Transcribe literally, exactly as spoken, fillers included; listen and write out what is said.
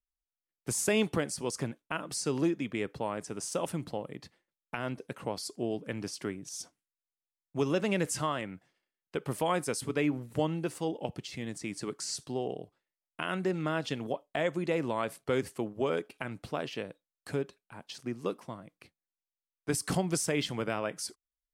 The same principles can absolutely be applied to the self-employed and across all industries. We're living in a time that provides us with a wonderful opportunity to explore and imagine what everyday life, both for work and pleasure, could actually look like. This conversation with Alex